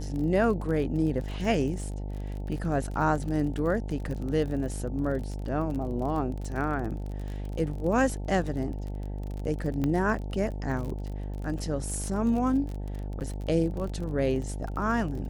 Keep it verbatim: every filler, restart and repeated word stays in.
no great need of haste, because Ozma and Dorothy could live in the submerged dome a long time. It was evident they could not get out until someone was able to raise the island.